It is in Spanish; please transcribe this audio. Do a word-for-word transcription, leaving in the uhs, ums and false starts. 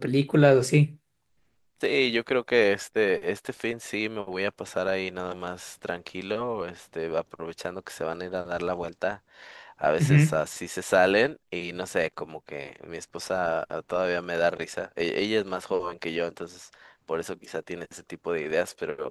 películas o así. Sí, yo creo que este, este fin sí me voy a pasar ahí nada más tranquilo, este, aprovechando que se van a ir a dar la vuelta. A veces Ujú. así se salen y no sé, como que mi esposa ah, todavía me da risa. E- Ella es más joven que yo, entonces por eso quizá tiene ese tipo de ideas, pero